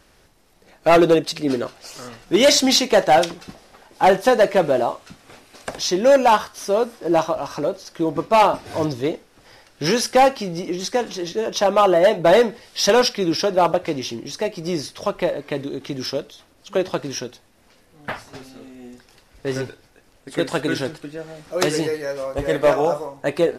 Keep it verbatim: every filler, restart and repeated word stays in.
Regarde-le dans les petites lignes maintenant. V'yesh mi shekatav al tzad hakabala shelo lachlot, qu'on ne peut pas enlever, jusqu'à qu'il dit, jusqu'à chamar lahem bahem shalosh kedushot ve'arba kadishim, jusqu'à qu'ils disent trois kedushot. C'est quoi les trois kedushot? Vas-y. C'est quoi les trois kedushot? Vas-y. À quel barreau? À quel